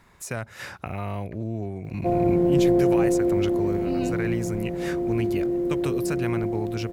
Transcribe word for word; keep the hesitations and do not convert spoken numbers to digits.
у інших девайсах, там вже коли зарелізані вони є. Тобто це для мене було дуже